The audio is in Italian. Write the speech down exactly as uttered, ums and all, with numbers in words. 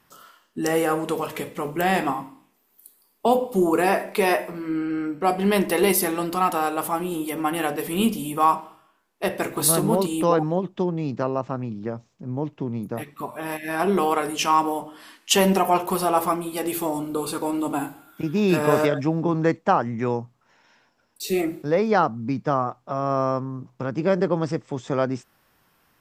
lei ha avuto qualche problema, oppure che mh, probabilmente lei si è allontanata dalla famiglia in maniera definitiva e per No, è questo molto, è motivo, molto unita alla famiglia, è molto unita. ecco, eh, allora diciamo c'entra qualcosa la famiglia di fondo, secondo me. Ti dico, ti Eh, aggiungo un dettaglio. sì, Lei abita ehm, praticamente come se fosse la distanza.